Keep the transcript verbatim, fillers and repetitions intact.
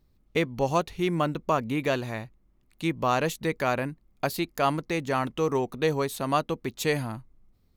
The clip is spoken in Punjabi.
ਇਹ ਬਹੁਤ ਹੀ ਮੰਦਭਾਗੀ ਗੱਲ ਹੈ ਕਿ ਬਾਰਸ਼ ਦੇ ਕਾਰਨ ਅਸੀਂ ਕੰਮ 'ਤੇ ਜਾਣ ਤੋਂ ਰੋਕਦੇ ਹੋਏ ਸਮਾਂ ਤੋਂ ਪਿੱਛੇ ਹਾਂ।